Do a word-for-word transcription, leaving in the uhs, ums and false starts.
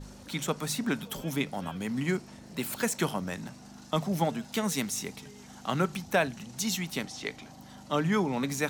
qu'il soit possible de trouver en un même lieu des fresques romaines, un couvent du quinzième siècle, un hôpital du dix-huitième siècle, un lieu où l'on exerce